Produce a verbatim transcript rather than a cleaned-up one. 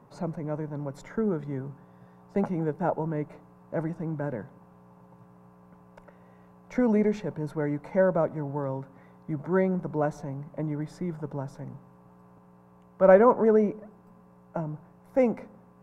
something other than what's true of you, thinking that that will make everything better. True leadership is where you care about your world, you bring the blessing, and you receive the blessing. But I don't really um, think